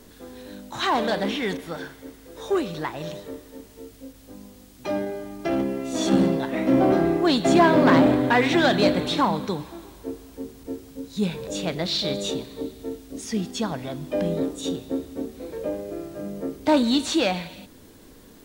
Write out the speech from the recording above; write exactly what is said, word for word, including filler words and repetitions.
快乐的日子会来临。心儿为将来而热烈地跳动，眼前的事情虽叫人悲切，但一切